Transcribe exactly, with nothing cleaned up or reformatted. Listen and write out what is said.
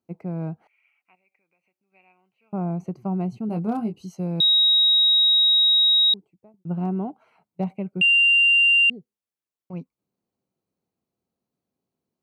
Avec, heu, avec, heu, bah, cette nouvelle aventure, heu, cette formation d'abord et puis ce où tu passes vraiment vers quelque ch oui.